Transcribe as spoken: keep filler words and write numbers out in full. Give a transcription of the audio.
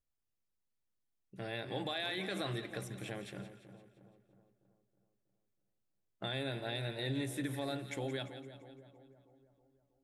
Aynen. O bayağı iyi kazandıydık Kasımpaşa maçı. Aynen aynen. El Nesiri falan şov yaptı.